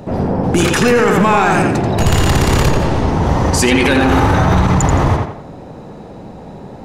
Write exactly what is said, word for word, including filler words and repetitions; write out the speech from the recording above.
Be clear of mind! See anything?